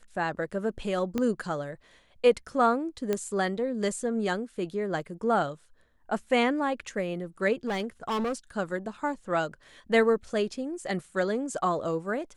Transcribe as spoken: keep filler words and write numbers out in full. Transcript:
fabric of a pale blue color. It clung to the slender, lissom young figure like a glove. A fan-like train of great length almost covered the hearthrug. There were plaitings and frillings all over it,